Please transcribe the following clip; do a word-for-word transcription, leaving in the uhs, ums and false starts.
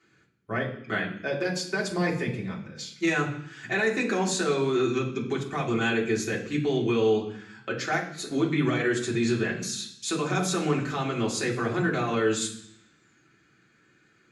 right? Right. Uh, that's that's my thinking on this. Yeah, and I think also the, the, what's problematic is that people will attract would-be writers to these events. So they'll have someone come and they'll say, for one hundred dollars,